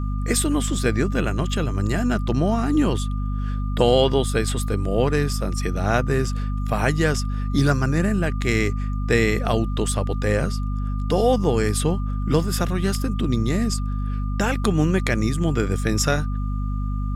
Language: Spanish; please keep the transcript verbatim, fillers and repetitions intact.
Eso no sucedió de la noche a la mañana, tomó años. Todos esos temores, ansiedades, fallas y la manera en la que te autosaboteas, todo eso lo desarrollaste en tu niñez, tal como un mecanismo de defensa